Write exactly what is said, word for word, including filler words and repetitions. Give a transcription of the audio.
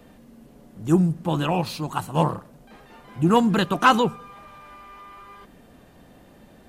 de un poderoso cazador, de un hombre tocado